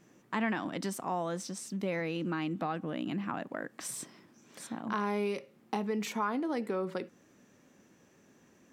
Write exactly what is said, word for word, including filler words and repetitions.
I don't know. It just all is just very mind-boggling in how it works. So I have been trying to let go of, like,